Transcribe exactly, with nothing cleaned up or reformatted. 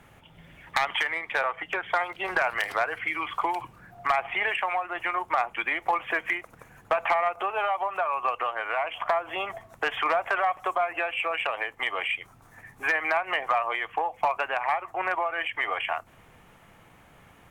همچنین ترافیک سنگین در محور فیروزکوه، مسیر شمال به جنوب محدوده پلسفید و تردد روان در آزادراه رشت قزوین به صورت رفت و برگشت را شاهد می باشیم. ضمناً محورهای فوق فاقد هر گونه بارش می باشند.